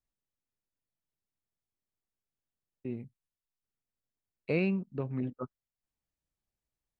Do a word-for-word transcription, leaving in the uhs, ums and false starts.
Sí, en dos mil dos.